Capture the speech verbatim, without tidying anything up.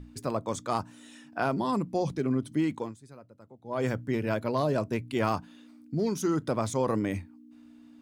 koska ää, mä oon pohtinut nyt viikon sisällä tätä koko aihepiiriä aika laajaltikin ja mun syyttävä sormi